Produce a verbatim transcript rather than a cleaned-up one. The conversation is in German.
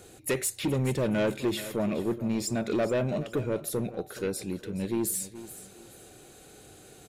sechs Kilometer nördlich von Rudnice nad Labem und gehört zum Okres Litoměřice.